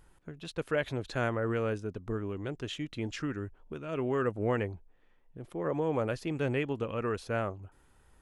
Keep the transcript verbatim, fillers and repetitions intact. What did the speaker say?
For just a fraction of time I realized that the burglar meant to shoot the intruder without a word of warning, and for a moment I seemed unable to utter a sound.